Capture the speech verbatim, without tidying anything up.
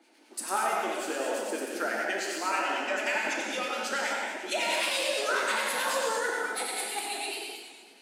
tied themselves to the track. They're smiling. They're happy to be on the track. Yay!